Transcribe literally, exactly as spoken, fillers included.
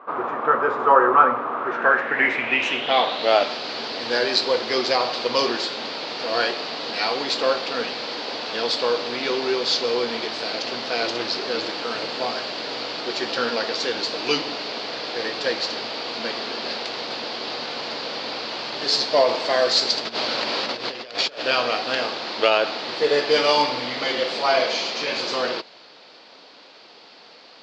But you turn, this is already running. It starts producing D C power. Right. And that is what goes out to the motors. All right. Now we start turning. They'll start real, real slow, and they get faster and faster as, as the current applied. Which in turn, like I said, is the loop that it takes to make it do that. This is part of the fire system. They got shut down right now. Right. If it had been on and you made that flash, chances are it